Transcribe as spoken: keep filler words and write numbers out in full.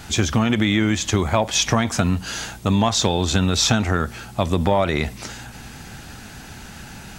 which is going to be used to help strengthen the muscles in the center of the body.